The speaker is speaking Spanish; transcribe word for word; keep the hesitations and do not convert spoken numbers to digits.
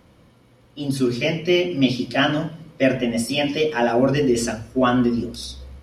Insurgente mexicano perteneciente a la Orden de San Juan de Dios.